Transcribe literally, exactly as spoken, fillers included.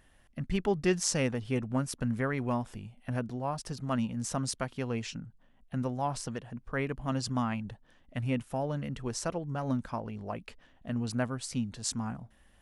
And people did say that he had once been very wealthy, and had lost his money in some speculation, and the loss of it had preyed upon his mind, and he had fallen into a settled melancholy like, and was never seen to smile.